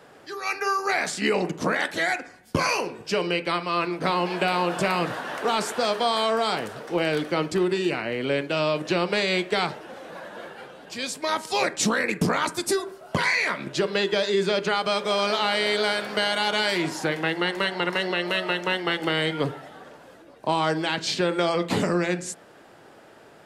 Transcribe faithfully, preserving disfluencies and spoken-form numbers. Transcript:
You're under arrest, you old crackhead. Boom! Jamaica man, come downtown. Rastafari, welcome to the island of Jamaica. Kiss my foot, tranny prostitute. Bam! Jamaica is a tropical island paradise. Sing, mang, mang, mang, mang, mang, mang, mang, mang, mang, mang. Our national currency.